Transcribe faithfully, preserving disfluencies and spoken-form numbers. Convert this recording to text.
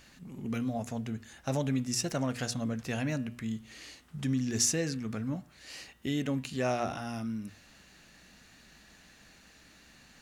globalement avant, de, avant deux mille dix-sept, avant la création de la mobilité intérimaire, depuis deux mille seize globalement. Et donc il y a un...